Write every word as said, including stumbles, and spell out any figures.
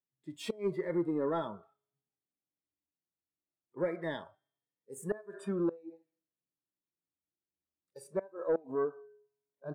to change everything around. Right now. It's never too late. It's never over. And